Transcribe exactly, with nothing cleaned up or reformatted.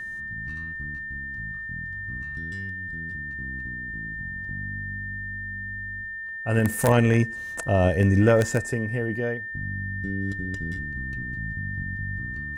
And then finally, uh, in the lower setting, here we go.